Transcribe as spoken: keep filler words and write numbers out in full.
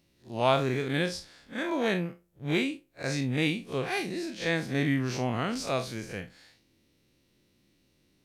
lot of the minutes. Remember when we, as in me, well, hey, there's a chance maybe Rashawn Holmes starts with this team.